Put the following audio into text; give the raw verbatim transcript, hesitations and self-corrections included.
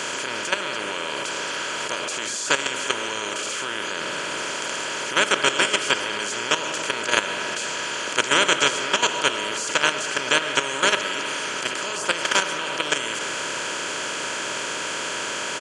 condemn the world, but to save the world through him. Whoever believes in him is not condemned, but whoever does not believe stands condemned already, because they have not believed